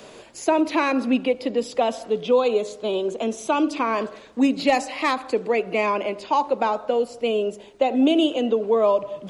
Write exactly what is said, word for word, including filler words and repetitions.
Sometimes we get to discuss the joyous things, and sometimes we just have to break down and talk about those things that many in the world